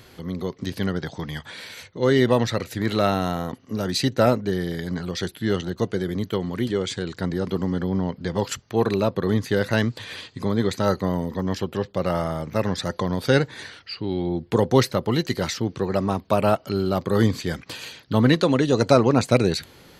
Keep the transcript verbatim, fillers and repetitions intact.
Domingo diecinueve de junio. Hoy vamos a recibir la, la visita de en los estudios de COPE de Benito Morillo, es el candidato número uno de Vox por la provincia de Jaén y, como digo, está con, con nosotros para darnos a conocer su propuesta política, su programa para la provincia. Don Benito Morillo, ¿qué tal? Buenas tardes.